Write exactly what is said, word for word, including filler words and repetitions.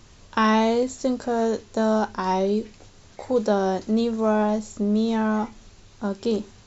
I think that I could never smile again.